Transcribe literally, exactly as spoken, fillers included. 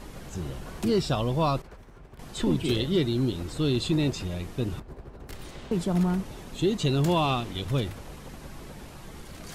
越小的话，触觉越灵敏，所以训练起来更好。会教吗？学前的话也会。